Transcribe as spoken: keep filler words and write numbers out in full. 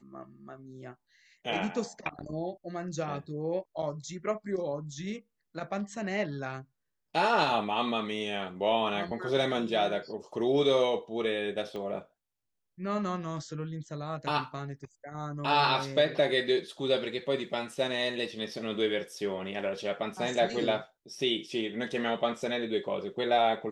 mamma mia. E di Ah, toscano ho eh. mangiato oggi, proprio oggi, la panzanella. Ah, mamma mia, buona. Con Mamma cosa l'hai mia. mangiata? Co- Crudo oppure da sola? No, no, no, solo l'insalata col Ah, pane toscano ah, e... aspetta che... de- Scusa, perché poi di panzanelle ce ne sono due versioni. Allora, c'è la Ah panzanella, sì? quella... Sì, sì, noi chiamiamo panzanelle due cose. Quella col